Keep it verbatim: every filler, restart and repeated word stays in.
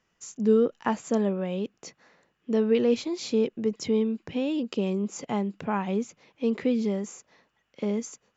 do accelerate, the relationship between pay gains and price increases is